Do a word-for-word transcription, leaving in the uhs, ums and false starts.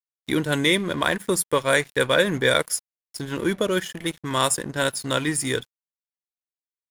Die Unternehmen im Einflussbereich der Wallenbergs sind in überdurchschnittlichem Maße internationalisiert.